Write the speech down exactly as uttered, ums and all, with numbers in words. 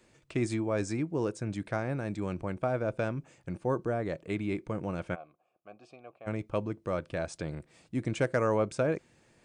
K Z Y Z, Willits and Ukiah, ninety-one point five F M, and Fort Bragg at eighty-eight point one F M. Mendocino County Public Broadcasting. You can check out our website